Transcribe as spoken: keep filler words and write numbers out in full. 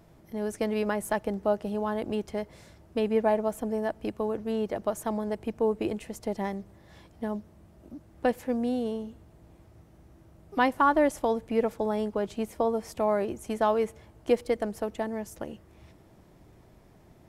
And it was going to be my second book, and he wanted me to maybe write about something that people would read, about someone that people would be interested in, you know. But for me, my father is full of beautiful language. He's full of stories. He's always gifted them so generously.